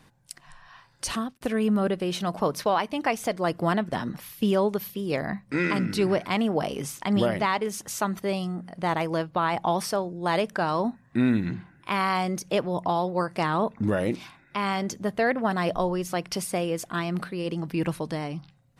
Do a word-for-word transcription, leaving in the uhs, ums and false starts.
Top three motivational quotes. Well, I think I said like one of them, feel the fear mm. and do it anyways. I mean, right. that is something that I live by. Also, let it go mm. and it will all work out. Right. And the third one I always like to say is, I am creating a beautiful day.